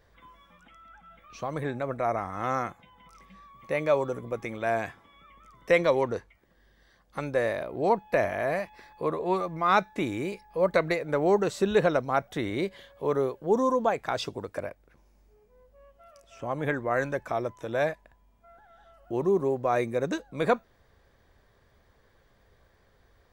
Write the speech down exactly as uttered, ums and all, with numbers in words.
சுவாமிகள் என்ன பண்ணுறாராம், தேங்காய் ஓடு இருக்குது பார்த்தீங்களா, தேங்காய் ஓடு, அந்த ஓட்டை ஒரு மாற்றி ஓட்டை அப்படியே இந்த ஓடு சில்லுகளை மாற்றி ஒரு ஒரு ரூபாய் காசு கொடுக்குறார். சுவாமிகள் வாழ்ந்த காலத்தில் ஒரு ரூபாய்ங்கிறது மிக